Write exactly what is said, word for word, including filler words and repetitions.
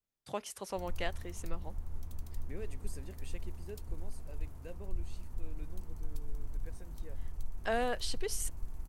trois qui se transforme en quatre et c'est marrant. Mais ouais, du coup, ça veut dire que chaque épisode commence avec d'abord le chiffre, le nombre de, de personnes qu'il y a. Euh, je sais plus si